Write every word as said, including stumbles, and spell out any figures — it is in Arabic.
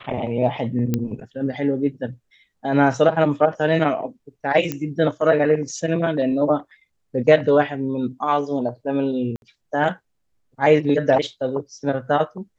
يعني واحد من الافلام الحلوه جدا. انا صراحه لما اتفرجت عليه انا كنت عايز جدا اتفرج عليه في السينما، لان هو بجد واحد من اعظم الافلام اللي شفتها. عايز بجد اعيش تجربه السينما بتاعته.